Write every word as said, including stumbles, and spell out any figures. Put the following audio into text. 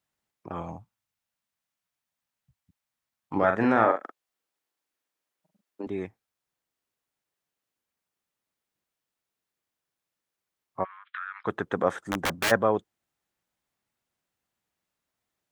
آه. وبعدين دي آه، كنت بتبقى في الدبابة و